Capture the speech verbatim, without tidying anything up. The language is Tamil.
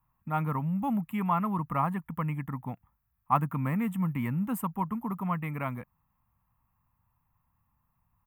நாங்க ரொம்ப முக்கியமான ஒரு ப்ராஜெக்ட் பண்ணிக்கிட்டு இருக்கோம். அதுக்கு மேனேஜ்மெண்ட் எந்த சப்போர்ட்டும் கொடுக்க மாட்டேங்கிறாங்க.